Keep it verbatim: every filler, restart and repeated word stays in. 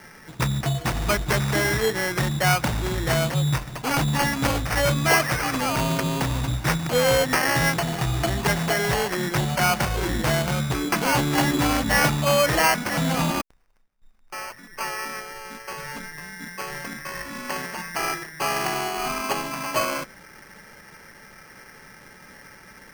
But the bird of dog you love, nothing means so much to me. Yeah, now, and the bird of dog you love, nothing means a whole lot to me.